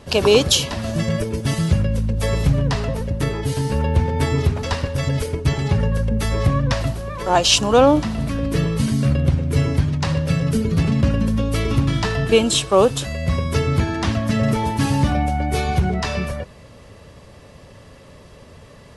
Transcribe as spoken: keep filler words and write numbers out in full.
Cabbage. Rice noodle. Bean sprout.